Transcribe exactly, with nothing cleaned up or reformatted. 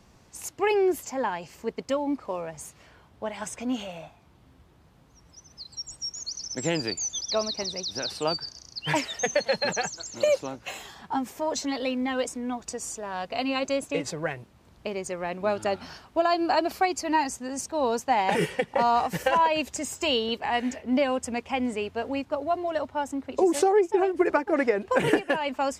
springs to life with the dawn chorus. What else can you hear? Mackenzie. Go on, Mackenzie. Is that a slug? Not a slug? Unfortunately, no, it's not a slug. Any ideas, Steve? It's a wren. It is a wren. Well done. Well, I'm, I'm afraid to announce that the scores there are five to Steve and nil to Mackenzie, but we've got one more little passing creature. Oh, so, sorry. sorry. Put it back on again. Put on your blindfolds.